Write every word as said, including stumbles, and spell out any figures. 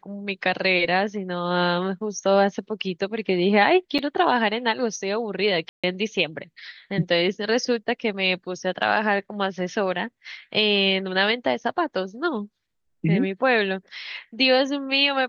mi carrera, sino ah, justo hace poquito porque dije, ay, quiero trabajar en algo, estoy aburrida, aquí en diciembre. Entonces resulta que me puse a trabajar como asesora en una venta de zapatos, ¿no? De Ujú. mi pueblo. Dios mío, me